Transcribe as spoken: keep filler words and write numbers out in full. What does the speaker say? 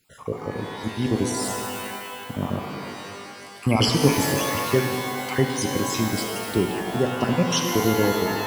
явилось неожиданностью, что все эти запросили историю. Я понял, что